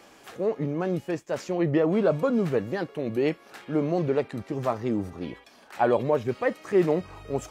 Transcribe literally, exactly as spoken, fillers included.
feront une manifestation. Eh bien oui, la bonne nouvelle vient de tomber, le monde de la culture va réouvrir. Alors moi, je ne vais pas être très long, on se